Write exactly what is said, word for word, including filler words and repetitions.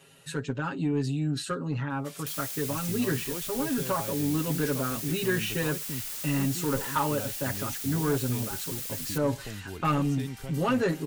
research about you is you certainly have a perspective on leadership. So I wanted to talk a little bit about leadership and sort of how it affects entrepreneurs and all that sort of thing. So um, one of the